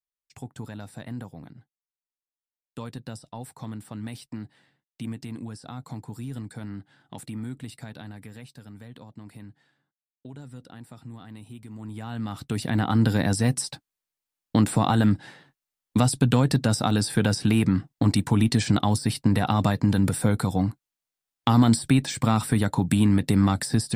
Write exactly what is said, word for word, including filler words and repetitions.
struktureller Veränderungen. Deutet das Aufkommen von Mächten, die mit den U S A konkurrieren können, auf die Möglichkeit einer gerechteren Weltordnung hin, oder wird einfach nur eine Hegemonialmacht durch eine andere ersetzt? Und vor allem, was bedeutet das alles für das Leben und die politischen Aussichten der arbeitenden Bevölkerung? Arman Speth sprach für Jacobin mit dem marxistischen